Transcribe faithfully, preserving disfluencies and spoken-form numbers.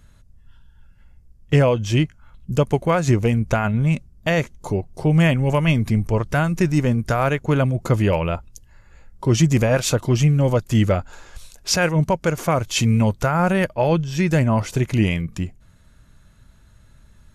E oggi, dopo quasi vent'anni, ecco come è nuovamente importante diventare quella mucca viola. Così diversa, così innovativa. Serve un po' per farci notare oggi dai nostri clienti.